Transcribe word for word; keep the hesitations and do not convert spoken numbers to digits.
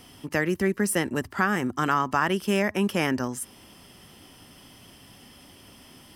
thirty-three percent with Prime on all body care and candles.